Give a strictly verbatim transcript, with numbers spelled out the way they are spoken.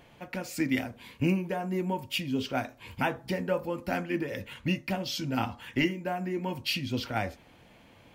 In the name of Jesus Christ, agenda of untimely death, we cancel now. In the name of Jesus Christ.